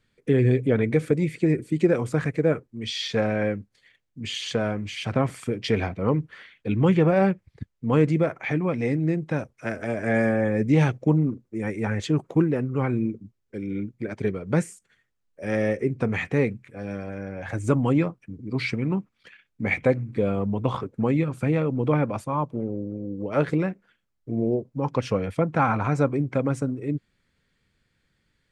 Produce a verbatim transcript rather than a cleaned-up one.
إيه، يعني الجافه دي في كده في كده اوساخه كده، مش آه، مش آه، مش هتعرف تشيلها. تمام. الميه بقى، الميه دي بقى حلوه، لان انت آه، آه، آه، دي هتكون يعني يعني هتشيل كل انواع ال- ال- الاتربه. بس آه، انت محتاج آه، خزان ميه يرش منه، محتاج آه، مضخه ميه، فهي الموضوع هيبقى صعب و- واغلى ومعقد شويه. فانت على حسب انت مثلا